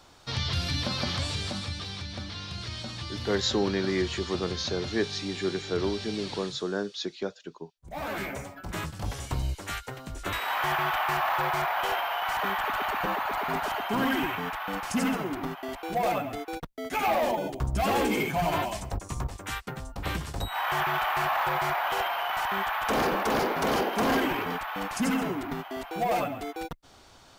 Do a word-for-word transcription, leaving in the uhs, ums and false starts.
Il-persuni li jirċievu dan is-servizz jiġu riferuti minn konsulent psikjatriku. three, two, one, go! Donkey Kong! three, two, one.